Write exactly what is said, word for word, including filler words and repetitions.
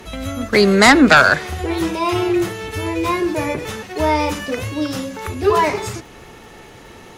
Remember. Remember when we weren't.